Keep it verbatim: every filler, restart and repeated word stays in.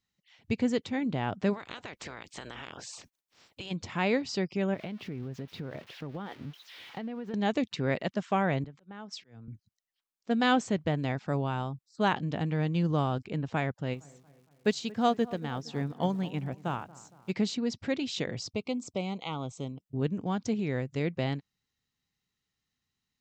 because it turned out there were other turrets in the house. The entire circular entry was a turret, for one, and there was another turret at the far end of the mouse room. The mouse had been there for a while, flattened under a new log in the fireplace, but she called it the mouse room only in her thoughts, because she was pretty sure Spick and Span Allison wouldn't want to hear there'd been